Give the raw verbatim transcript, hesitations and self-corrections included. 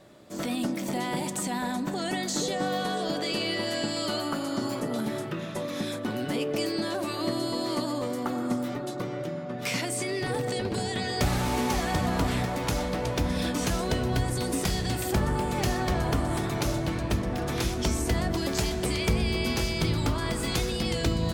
Think that time wouldn't show that you were making the rules, 'cause you're nothing but a liar, throwing words onto the fire. You said what you did, it wasn't you.